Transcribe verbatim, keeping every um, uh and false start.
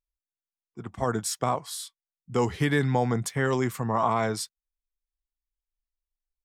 the departed spouse, though hidden momentarily from our eyes,